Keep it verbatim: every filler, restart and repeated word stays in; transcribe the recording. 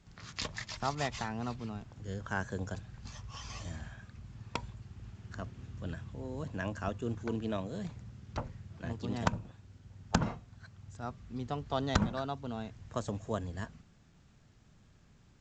ซับแหวกกลางกันเนาะปุ่นน้อยเดี๋ยวพาเครื่องกันครับปุ่นนะโอ้ยหนังขาวจูนพูนพี่น้องเอ้ยน่ากินครับซับมีต้องตอนใหญ่กระโดดเนาะปุ่นน้อยพอสมควรนี่ละ